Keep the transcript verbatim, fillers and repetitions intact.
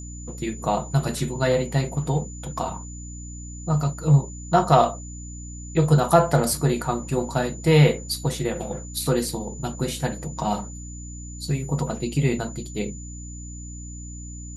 っていうか、なんか自分がやりたいこととか、なんか、うん、なんか良くなかったらすぐに環境を変えて、少しでもストレスをなくしたりとか、そういうことができるようになってきて